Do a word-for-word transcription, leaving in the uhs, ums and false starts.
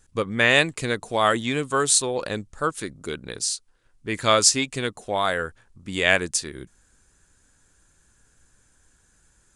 But man can acquire universal and perfect goodness because he can acquire beatitude.